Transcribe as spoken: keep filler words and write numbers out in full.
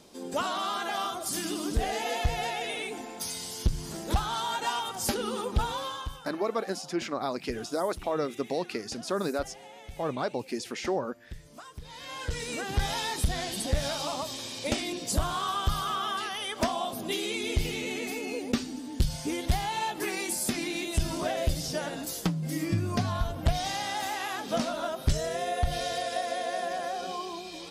God of today, God of tomorrow. And what about institutional allocators? That was part of the bull case, and certainly that's part of my bull case for sure. In time of need, in every situation, you are never failed.